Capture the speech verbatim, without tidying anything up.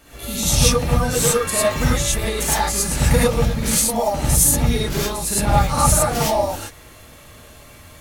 Choking on the dirt tax, rich pay taxes, government be small, city bills tonight, outside the mall.